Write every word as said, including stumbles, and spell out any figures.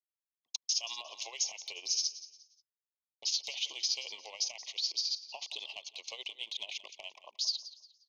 Some voice actors, especially certain voice actresses, often have devoted international fan clubs.